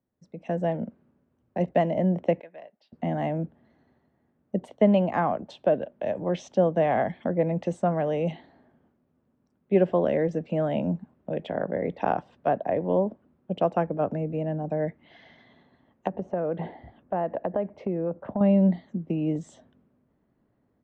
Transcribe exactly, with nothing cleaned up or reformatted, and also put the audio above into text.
because I'm, I've been in the thick of it, and I'm, it's thinning out, but we're still there. We're getting to some really beautiful layers of healing, which are very tough, but I will, which I'll talk about maybe in another episode. But I'd like to coin these